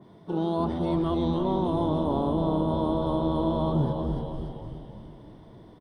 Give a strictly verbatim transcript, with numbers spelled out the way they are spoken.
رحم الله